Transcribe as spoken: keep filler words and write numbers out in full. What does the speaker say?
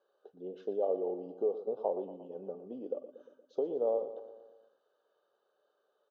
肯定是要有一个很好的语言能力的。所以呢